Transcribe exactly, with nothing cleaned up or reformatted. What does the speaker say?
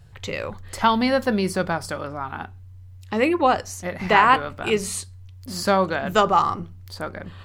too. Tell me that the miso pesto was on it. I think it was. It had that to have been. Is so good. The bomb. So good.